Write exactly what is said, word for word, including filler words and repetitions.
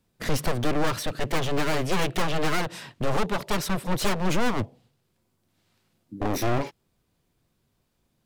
Christophe Deloire, secrétaire général et directeur général de Reporters sans frontières, bonjour. Bonjour.